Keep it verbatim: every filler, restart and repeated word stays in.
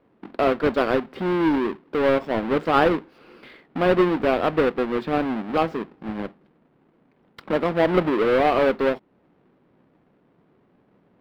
เอ่อเกิดจากไอ้ที่ตัวของเว็บไซต์ไม่ได้มีการอัปเดตเป็นเวอร์ชันล่าสุดนะครับแล้วก็พร้อมระบุเลยว่าเออตัว